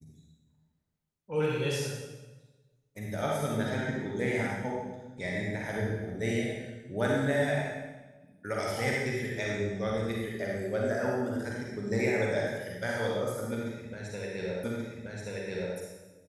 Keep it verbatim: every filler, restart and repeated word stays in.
قول لي اسأل. انت اصلا دخلت الكليه عن حب؟ يعني انت حابب الكليه ولا؟ لا، اصل هي بتفرق قوي، الموضوع ده بيفرق قوي. ولا اول ما دخلت الكليه بدات تحبها، ولا اصلا ما بتحبهاش لغايه دلوقتي؟